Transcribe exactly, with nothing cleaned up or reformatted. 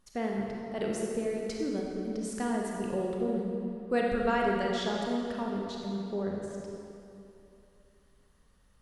found that it was the fairy Tulip in disguise of the old woman who had provided that sheltering cottage in the forest.